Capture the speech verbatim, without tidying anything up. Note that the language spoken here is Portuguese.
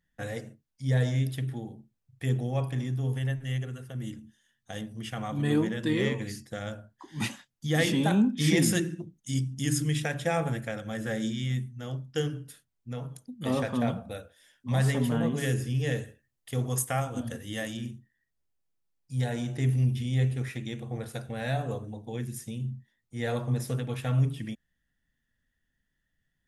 né? E aí, tipo, pegou o apelido Ovelha Negra da família. Aí me chamavam de Meu Ovelha Negra e Deus. tal. E aí tá, e isso, Gente. e isso me chateava, né, cara? Mas aí não tanto. Não me chateava, Aham. claro. Mas aí Nossa, tinha uma mas. guriazinha que eu gostava, cara. Hum. E aí, e aí teve um dia que eu cheguei pra conversar com ela, alguma coisa assim, e ela começou a debochar muito de mim.